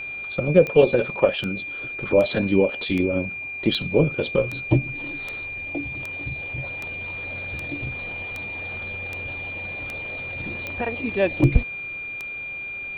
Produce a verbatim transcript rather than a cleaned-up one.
So I'm going to pause there for questions before I send you off to um, do some work, I suppose. Thank you, Doug.